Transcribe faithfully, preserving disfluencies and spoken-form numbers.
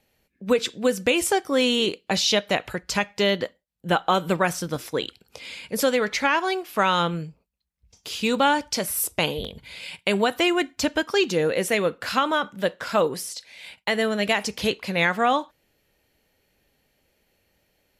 which was basically a ship that protected the uh, the rest of the fleet. And so they were traveling from Cuba to Spain. And what they would typically do is they would come up the coast, and then when they got to Cape Canaveral,